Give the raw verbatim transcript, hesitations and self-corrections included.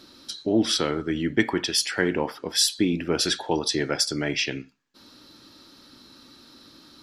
Also the ubiquitous trade-off of speed versus quality of estimation.